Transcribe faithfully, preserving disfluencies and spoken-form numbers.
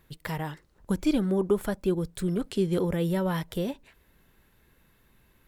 ikara. Gũtirĩ mũndũ ũbatiĩ gũtunyũkithio ũraiya wake